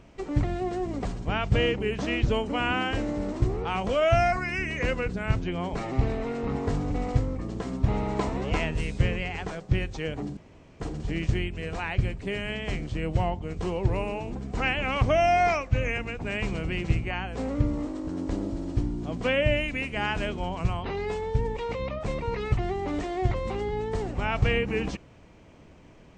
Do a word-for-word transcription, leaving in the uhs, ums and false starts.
My baby, she's so fine, I worry every time she's home. Yeah, she pretty as a picture. She treat me like a king. She walk into a room, bring a hug to everything. My baby got it. My baby got it going on. My baby.